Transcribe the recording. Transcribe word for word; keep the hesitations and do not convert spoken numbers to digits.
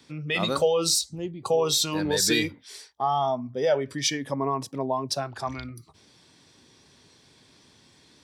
Maybe Cause. Maybe Cause soon. Yeah, we'll see. Um, but yeah, we appreciate you coming on. It's been a long time coming.